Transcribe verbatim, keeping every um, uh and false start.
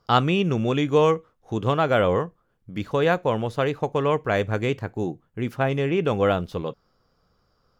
আমি নুমলীগড় শোধনাগাৰৰ বিষয়া কৰ্মচাৰীসকলৰ প্ৰায়ভাগেই থাকোঁ ৰিফাইনেৰী নগৰাঞ্চলত